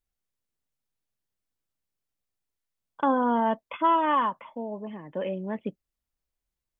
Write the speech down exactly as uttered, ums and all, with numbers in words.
เอ่อถ้าโทรไปหาตัวเองเมื่อสิบ